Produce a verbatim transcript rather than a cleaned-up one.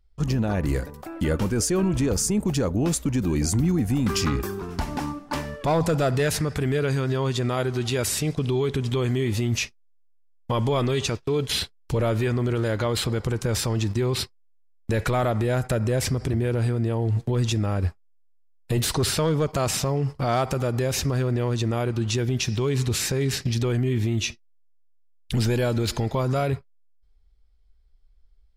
ordinária e aconteceu no dia cinco de agosto de dois mil e vinte. Pauta da décima primeira reunião ordinária do dia cinco de oito de dois mil e vinte. Uma boa noite a todos. Por haver número legal e sob a proteção de Deus, declaro aberta a décima primeira reunião ordinária. Em discussão e votação, a ata da décima reunião ordinária do dia vinte e dois de seis de dois mil e vinte. Os vereadores concordarem?